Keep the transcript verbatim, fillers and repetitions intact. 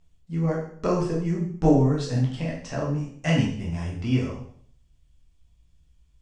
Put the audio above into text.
You are both of you bores and can't tell me anything ideal.